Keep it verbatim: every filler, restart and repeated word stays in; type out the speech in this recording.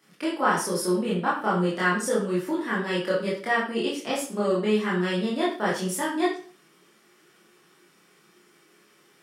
Kết quả xổ số miền Bắc vào mười tám giờ mười phút hàng ngày cập nhật K Q X S M B hàng ngày nhanh nhất và chính xác nhất.